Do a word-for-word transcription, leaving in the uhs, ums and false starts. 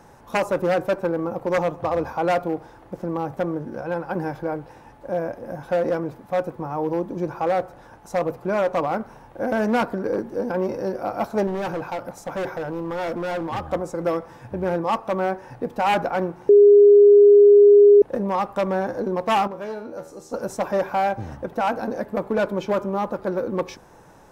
خاصة في هذه الفترة لما اكو ظهرت بعض الحالات ومثل ما تم الإعلان عنها خلال خلال الأيام اللي فاتت مع وجود حالات إصابة كوليرا طبعا. هناك يعني أخذ المياه الصحيحة، يعني المياه المعقمة، استخدام المياه المعقمة، الابتعاد عن المعقمة، المطاعم غير الصحيحة، ابتعاد عن المأكولات ومشروبات المناطق المكشوفة.